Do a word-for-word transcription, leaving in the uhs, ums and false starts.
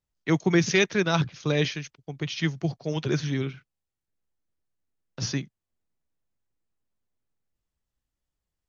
Eu comecei a treinar arco e flecha, tipo, competitivo por conta desses livros. Assim,